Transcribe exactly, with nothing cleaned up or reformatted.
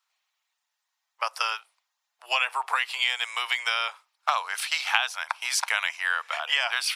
About the whatever breaking in and moving the... Oh, if he hasn't, he's going to hear about it. Yeah. There's